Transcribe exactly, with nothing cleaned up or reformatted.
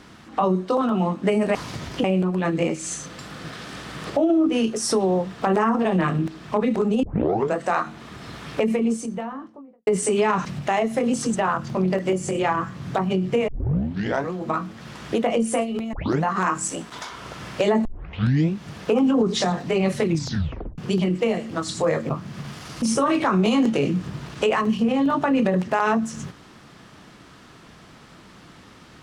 autónomo del reino holandés. Onde su palabra nan, como bonita tá, é felicidade como desejar, tá é felicidade como desejar para gente Aruba, e tá é sempre da raça. Ela é luta de felicidade de gente nos pueblos. Históricamente, el anhelo para libertad